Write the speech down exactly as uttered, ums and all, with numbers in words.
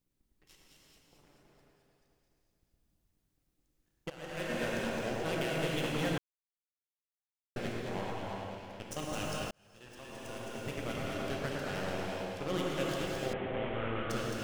Sometimes I think about it different to really catch the